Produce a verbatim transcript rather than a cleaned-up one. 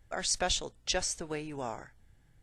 are special just the way you are.